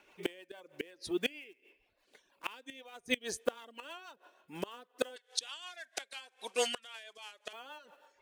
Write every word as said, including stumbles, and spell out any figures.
બે હજાર બે સુધી આદિવાસી વિસ્તારમાં માત્ર ચાર ટકા કુટુંબના એવા હતા